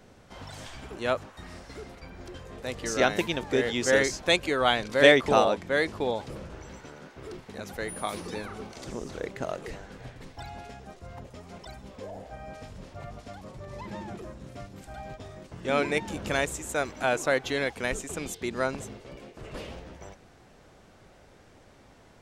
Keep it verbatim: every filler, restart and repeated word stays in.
Yep. Thank you, See, Ryan. I'm thinking of good very, uses. Very, thank you, Ryan. Very, very cool. Cog. Very cool. Yeah, that's very cog, too. That was very cog. Yo, Nikki, can I see some, uh, sorry, Juno, can I see some speed runs?